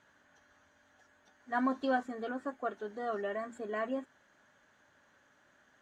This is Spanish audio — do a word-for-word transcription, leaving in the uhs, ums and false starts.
La motivación de los acuerdos de doble arancelaria